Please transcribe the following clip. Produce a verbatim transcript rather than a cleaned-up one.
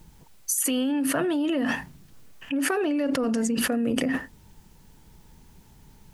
Sim, em família. Em família, todas em família.